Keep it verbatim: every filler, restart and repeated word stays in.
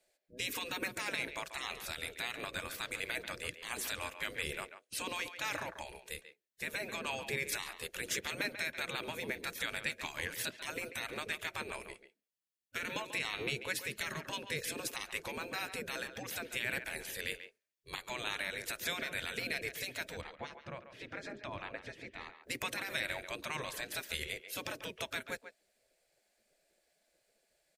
Di fondamentale importanza all'interno dello stabilimento di Arcelor Piombino sono i carroponti, che vengono utilizzati principalmente per la movimentazione dei coils all'interno dei capannoni. Per molti anni questi carroponti sono stati comandati dalle pulsantiere pensili, ma con la realizzazione della linea di zincatura quattro si presentò la necessità di poter avere un controllo senza fili, soprattutto per questo.